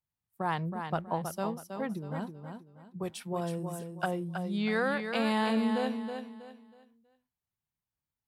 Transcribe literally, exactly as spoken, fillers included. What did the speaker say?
friend, friend but, but also for doula, which was, which was a, a year, year and, and